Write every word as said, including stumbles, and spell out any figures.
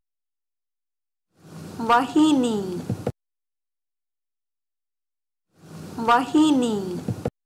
वाहिनी वाहिनी।